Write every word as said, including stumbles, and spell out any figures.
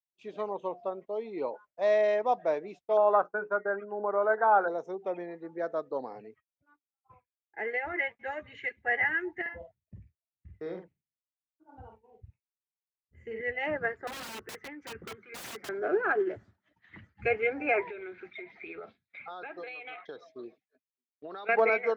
Ci sono soltanto io. E vabbè, visto l'assenza del numero legale, la seduta viene rinviata a domani. Alle ore dodici e quaranta? Sì. Si rileva solo la presenza del consigliere Sandovalle, che rinvia il giorno successivo. Ah, Va giorno bene. Successivo. Una Va buona bene. giornata.